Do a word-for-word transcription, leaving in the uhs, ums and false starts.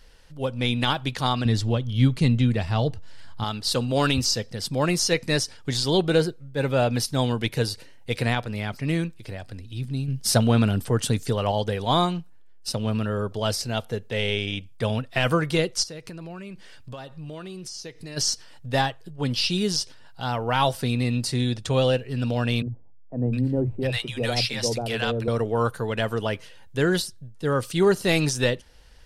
What may not be common is what you can do to help. Um, so morning sickness. Morning sickness, which is a little bit of, bit of a misnomer because it can happen in the afternoon. It can happen in the evening. Some women, unfortunately, feel it all day long. Some women are blessed enough that they don't ever get sick in the morning. But morning sickness, that when she's uh, ralphing into the toilet in the morning, and then you know she has, and then you know she has to get up and go to work or whatever, like there's there are fewer things that